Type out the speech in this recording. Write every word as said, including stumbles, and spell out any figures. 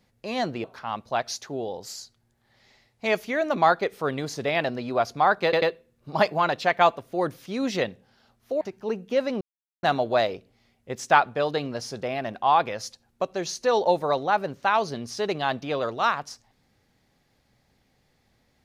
and the complex tools. Hey, if you're in the market for a new sedan in the U S market, you might want to check out the Ford Fusion, practically giving them away. It stopped building the sedan in August, but there's still over eleven thousand sitting on dealer lots